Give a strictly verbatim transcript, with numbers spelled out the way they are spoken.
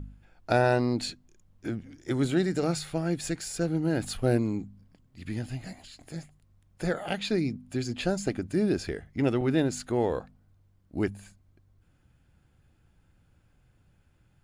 And it, it was really the last five, six, seven minutes when you began thinking, they're, they're actually, there's a chance they could do this here. You know, they're within a score with